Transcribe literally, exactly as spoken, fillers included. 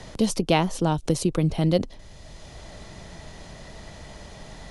"Just a guess," laughed the superintendent.